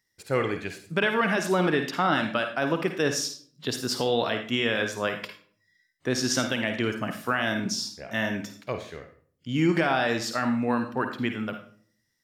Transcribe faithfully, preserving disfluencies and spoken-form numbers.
It's totally just... But everyone has limited time. But I look at this, just this whole idea as like, this is something I do with my friends. Yeah. And oh, sure. You guys are more important to me than the